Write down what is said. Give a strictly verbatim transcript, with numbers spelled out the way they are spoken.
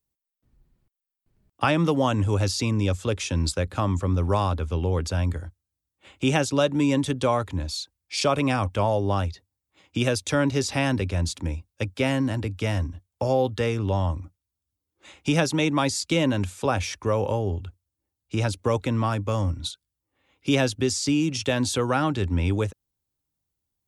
I am the one who has seen the afflictions that come from the rod of the Lord's anger. He has led me into darkness, shutting out all light. He has turned his hand against me, again and again, all day long. He has made my skin and flesh grow old. He has broken my bones. He has besieged and surrounded me with